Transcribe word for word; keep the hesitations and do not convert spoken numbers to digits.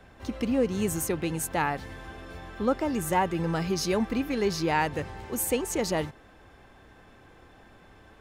que prioriza o seu bem-estar. Localizado em uma região privilegiada, o Sensia Jardim